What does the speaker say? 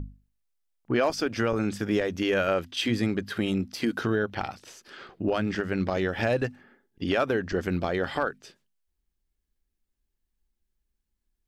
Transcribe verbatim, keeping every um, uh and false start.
We also drill into the idea of choosing between two career paths, one driven by your head, the other driven by your heart.